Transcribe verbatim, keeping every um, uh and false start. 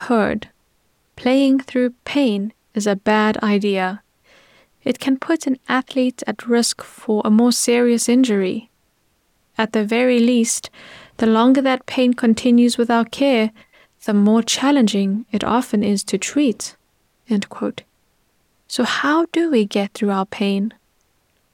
heard. Playing through pain is a bad idea. It can put an athlete at risk for a more serious injury. At the very least, the longer that pain continues without care, the more challenging it often is to treat." End quote. So how do we get through our pain?